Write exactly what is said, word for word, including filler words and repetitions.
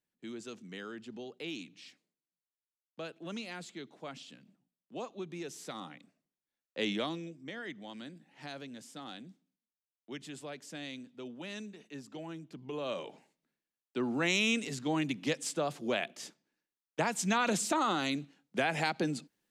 who is of marriageable age. But let me ask you a question. What would be a sign? A young married woman having a son, which is like saying the wind is going to blow. The rain is going to get stuff wet. That's not a sign. That happens